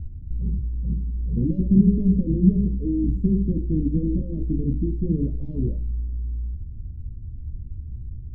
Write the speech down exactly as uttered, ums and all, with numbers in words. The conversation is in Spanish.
Comer frutos, semillas e insectos que encuentran a la superficie del agua.